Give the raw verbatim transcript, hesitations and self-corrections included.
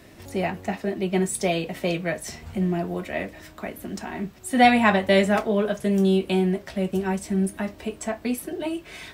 So yeah, definitely going to stay a favourite in my wardrobe for quite some time. So there we have it. Those are all of the new in clothing items I've picked up recently.